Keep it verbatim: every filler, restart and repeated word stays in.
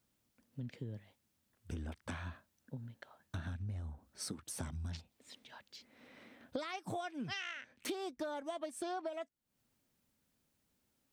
มันคืออะไรเบลลอตตาโอ้ my god อาหารแมวสูตรสามไหมสุดยอดหลายคนที่เกิดว่าไปซื้อเบลลอต